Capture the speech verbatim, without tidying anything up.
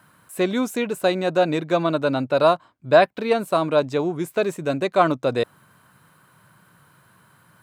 Seleucid ಸೈನ್ಯದ ನಿರ್ಗಮನದ ನಂತರ ಬ್ಯಾಕ್ಟ್ರಿಯನ್ ಸಾಮ್ರಾಜ್ಯವು ವಿಸ್ತರಿಸಿದಂತೆ ಕಾಣುತ್ತದೆ.